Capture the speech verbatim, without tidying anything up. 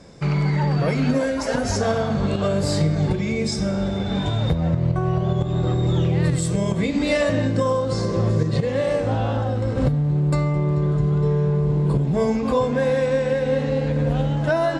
May descansamos sin prisa, tus movimientos me llevan como un cometa